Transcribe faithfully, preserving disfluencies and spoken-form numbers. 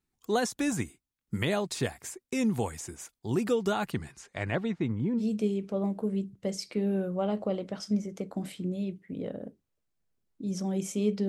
Less busy. Mail checks, invoices, legal documents, and everything you need. Et pendant Covid, parce que voilà quoi, les personnes ils étaient confinées et puis euh, ils ont essayé de